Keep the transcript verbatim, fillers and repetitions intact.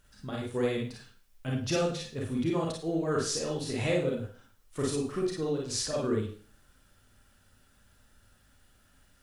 my friend, and judge if we do not owe ourselves to heaven for so critical a discovery.